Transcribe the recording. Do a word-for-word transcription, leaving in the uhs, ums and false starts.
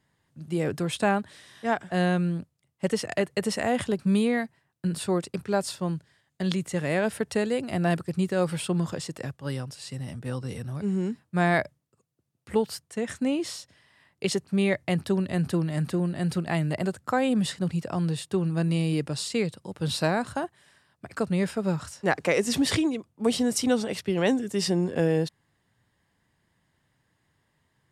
die doorstaan. Ja. Um, het, is, het, het is eigenlijk meer een soort, in plaats van een literaire vertelling, en dan heb ik het niet over, sommige er zitten echt briljante zinnen en beelden in hoor. Mm-hmm. Maar plottechnisch is het meer en toen en toen en toen en toen einde. En dat kan je misschien ook niet anders doen wanneer je je baseert op een sage. Maar ik had meer verwacht. Ja, kijk, het is misschien, moet je het zien als een experiment. Het is een uh,